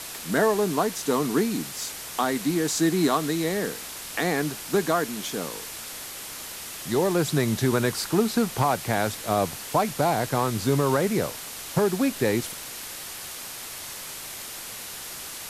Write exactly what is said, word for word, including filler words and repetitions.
Marilyn Lightstone reads, Idea City on the Air, and The Garden Show. You're listening to an exclusive podcast of Fight Back on Zoomer Radio. Heard weekdays